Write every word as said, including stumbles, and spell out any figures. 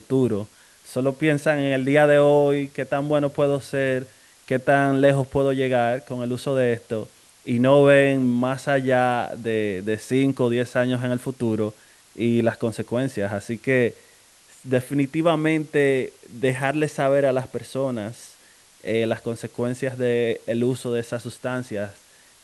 futuro. Solo piensan en el día de hoy, qué tan bueno puedo ser, qué tan lejos puedo llegar con el uso de esto, y no ven más allá de, de cinco o diez años en el futuro y las consecuencias. Así que definitivamente dejarles saber a las personas eh, las consecuencias del uso de esas sustancias